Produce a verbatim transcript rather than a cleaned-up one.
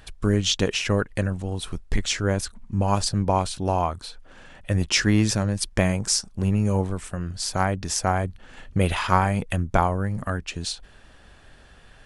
bridged at short intervals with picturesque moss-embossed logs, and the trees on its banks, leaning over from side to side, made high, embowering arches.